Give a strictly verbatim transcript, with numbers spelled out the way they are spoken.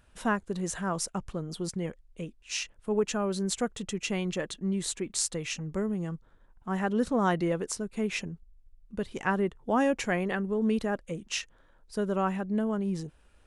The fact that his house, Uplands, was near H, for which I was instructed to change at New Street Station, Birmingham, I had little idea of its location. But he added, "Wire train and will meet at H," so that I had no uneasiness.